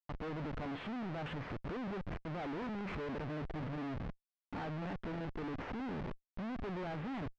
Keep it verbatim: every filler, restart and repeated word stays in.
по поводу кончины вашей супруги Валерии Федоровны Кузьминой. Однако мисс Алексеевна ни по глазам,